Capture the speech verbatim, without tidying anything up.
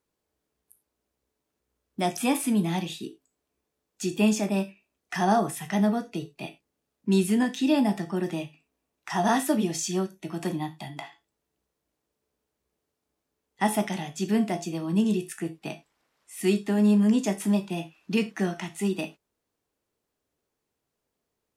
夏休みのある日、自転車で川を遡っていって、水のきれいなところで川遊びをしようってことになったんだ。朝から自分たちでおにぎり作って、水筒に麦茶詰めてリュックを担いで、